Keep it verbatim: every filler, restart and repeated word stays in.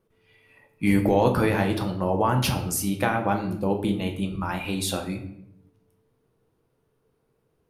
如果佢喺銅鑼灣松士街搵唔到便利店買汽水